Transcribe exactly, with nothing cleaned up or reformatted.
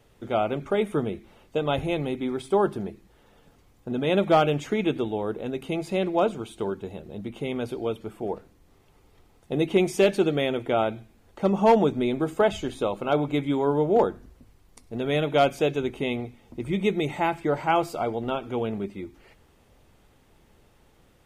God, and pray for me, that my hand may be restored to me. And the man of God entreated the Lord, and the king's hand was restored to him, and became as it was before. And the king said to the man of God, Come home with me and refresh yourself, and I will give you a reward. And the man of God said to the king, If you give me half your house, I will not go in with you.